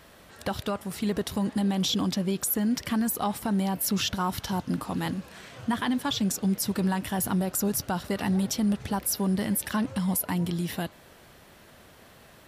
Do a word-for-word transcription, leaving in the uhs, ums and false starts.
Doch dort, wo viele betrunkene Menschen unterwegs sind, kann es auch vermehrt zu Straftaten kommen. Nach einem Faschingsumzug im Landkreis Amberg-Sulzbach wird ein Mädchen mit Platzwunde ins Krankenhaus eingeliefert.